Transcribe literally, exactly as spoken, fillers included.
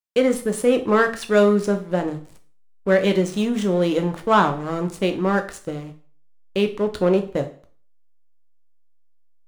It is the Saint Mark's Rose of Venice, where it is usually in flower on Saint Mark's Day, April twenty-fifth.